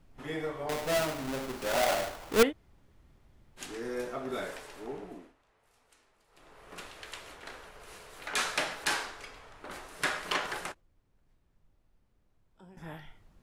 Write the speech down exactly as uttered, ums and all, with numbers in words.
Been a long time, you never died. Really? Yeah, I'll be like, whoa. Okay.